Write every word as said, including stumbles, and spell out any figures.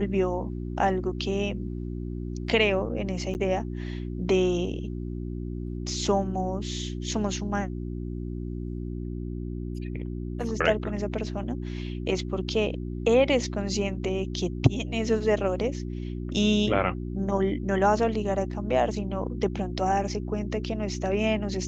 volvió algo que creo en esa idea de somos, somos humanos. Sí, Al estar con correcto. esa persona es porque eres consciente de que tiene esos errores y Claro. no, no lo vas a obligar a cambiar, sino de pronto a darse cuenta que no está bien o se